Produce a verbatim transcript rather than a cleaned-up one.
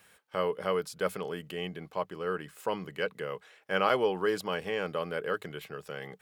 how how it's definitely gained in popularity from the get-go. And I will raise my hand on that air conditioner thing.